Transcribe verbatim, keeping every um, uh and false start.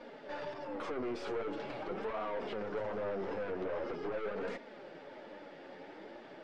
crease with the brow thing going on and uh, the gray on it.